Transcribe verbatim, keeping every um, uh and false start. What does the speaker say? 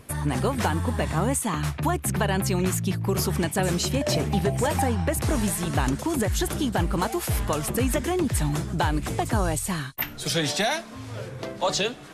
w Banku P K O S A. Płać z gwarancją niskich kursów na całym świecie i wypłacaj bez prowizji banku ze wszystkich bankomatów w Polsce i za granicą. Bank P K O S A. Słyszeliście? O czym?